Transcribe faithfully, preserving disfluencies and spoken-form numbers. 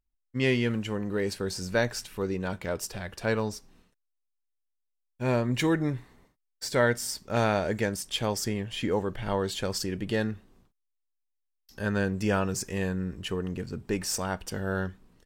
Mia Yim and Jordynne Grace versus Vexed for the Knockouts tag titles. Um, Jordan starts uh, against Chelsea. She overpowers Chelsea to begin. And then Deonna's in. Jordan gives a big slap to her.